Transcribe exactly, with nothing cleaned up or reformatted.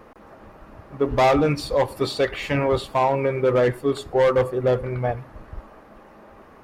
The balance of the section was found in the rifle squad of eleven men.